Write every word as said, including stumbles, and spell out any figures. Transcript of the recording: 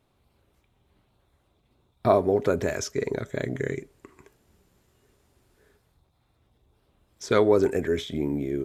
Oh, multitasking. Okay, great. So it wasn't interesting you